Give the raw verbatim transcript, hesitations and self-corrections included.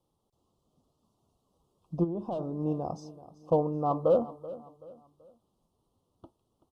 Do you have Nina's phone number?